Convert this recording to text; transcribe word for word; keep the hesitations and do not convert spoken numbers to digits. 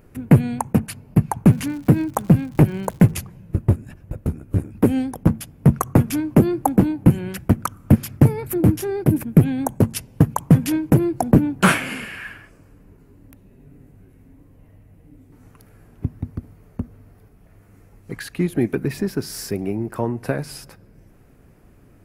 Excuse me, but this is a singing contest.